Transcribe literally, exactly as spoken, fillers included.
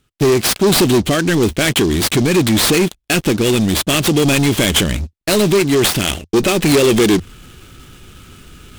They exclusively partner with factories committed to safe, ethical, and responsible manufacturing. Elevate your style without the elevated